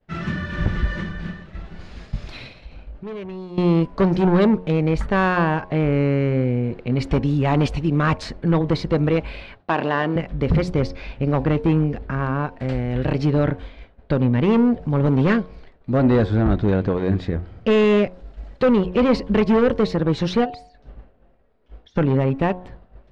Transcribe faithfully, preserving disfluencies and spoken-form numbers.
Miren, i continuem en, esta, eh, en este dia, en este dimarts nou de setembre, parlant de festes. En concret tinc a, eh, el regidor Toni Marín. Molt bon dia. Bon dia, Susana, a tu i a la teva audiència. Eh, Toni, eres regidor de Serveis Socials, Solidaritat